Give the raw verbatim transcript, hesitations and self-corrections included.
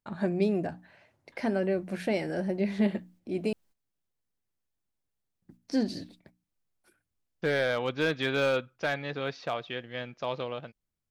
啊，很命的，看到这个不顺眼的，他就是一定制止。对，我真的觉得在那所小学里面遭受了很